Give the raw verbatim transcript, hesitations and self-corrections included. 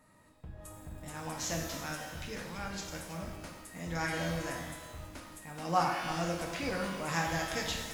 And I want to send it to my other computer. Well, I'll just click one and drag it over there. And voila, my other computer will have that picture.